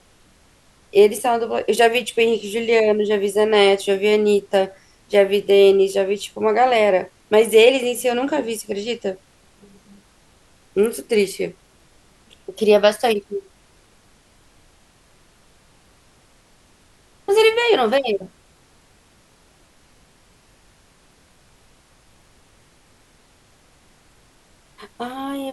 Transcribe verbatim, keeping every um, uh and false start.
Eles são a dupla. Eu já vi, tipo, Henrique e Juliano, já vi Zanetti, já vi Anitta, já vi Denis, já vi, tipo, uma galera. Mas eles em si eu nunca vi, você acredita? Muito triste. Eu queria bastante. Mas ele veio, não veio? Ai,